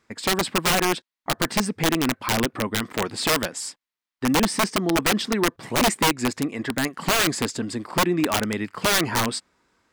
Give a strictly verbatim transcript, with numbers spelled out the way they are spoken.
Service providers are participating in a pilot program for the service. The new system will eventually replace the existing interbank clearing systems, including the automated clearinghouse,